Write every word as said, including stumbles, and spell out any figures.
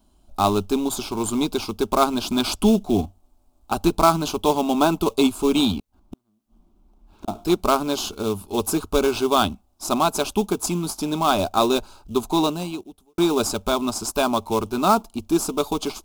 Але ти мусиш розуміти, що ти прагнеш не штуку, а ти прагнеш отого моменту ейфорії. Ти прагнеш оцих переживань. Сама ця штука цінності не має, але довкола неї утворилася певна система координат, і ти себе хочеш